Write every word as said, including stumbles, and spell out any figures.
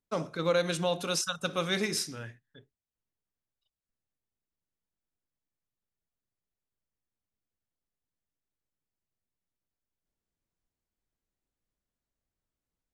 Não, porque agora é mesmo a altura certa para ver isso, não é?